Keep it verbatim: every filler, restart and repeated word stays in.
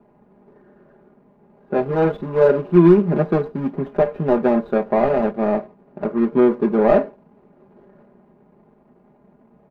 So here's the, uh, the Huey, and this is the construction I've done so far. I've, uh, I've removed the door.